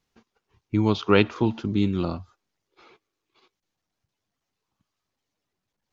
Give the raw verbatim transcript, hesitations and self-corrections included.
He was grateful to be in love.